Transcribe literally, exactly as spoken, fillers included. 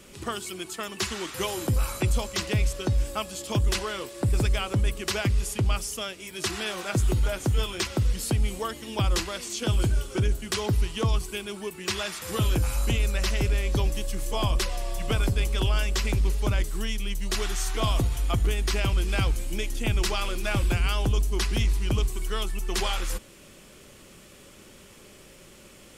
person and turn them to a goalie. Ain't talking gangster, I'm just talking real. Cause I gotta make it back to see my son eat his meal. That's the best feeling. You see me working while the rest chilling. But if you go for yours, then it would be less grilling. Being a hater ain't gonna get you far. You better think of Lion King before that greed leave you with a scar. I've been down and out, Nick Cannon wildin' out. Now I don't look for beef, we look for girls with the wildest.